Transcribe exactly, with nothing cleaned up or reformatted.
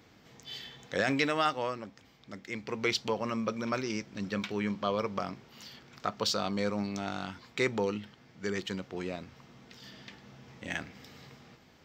Kaya ang ginawa ko, nag, nag-improvise po ako ng bag na maliit. Nandiyan po yung power bank. Tapos uh, merong uh, cable, diretso na po yan. Yan.